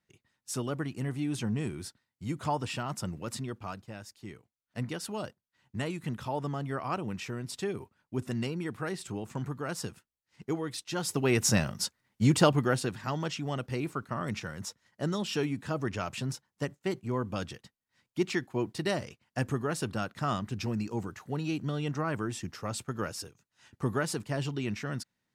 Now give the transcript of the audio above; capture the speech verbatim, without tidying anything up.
Celebrity interviews or news, you call the shots on what's in your podcast queue. And guess what? Now you can call them on your auto insurance too with the Name Your Price tool from Progressive. It works just the way it sounds. You tell Progressive how much you want to pay for car insurance, and they'll show you coverage options that fit your budget. Get your quote today at Progressive dot com to join the over twenty-eight million drivers who trust Progressive. Progressive Casualty Insurance.